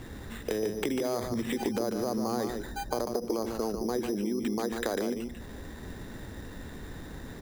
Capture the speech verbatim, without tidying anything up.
é, criar dificuldades a mais para a população mais humilde, mais carente.